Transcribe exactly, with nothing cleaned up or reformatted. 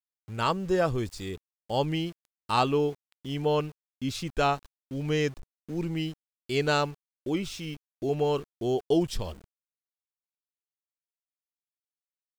নাম দেয়া হয়েছে অমি, আলো, ইমন, ঈশিতা, উমেদ, উর্মি, এনাম, ঐশী, ওমর ও ঔছন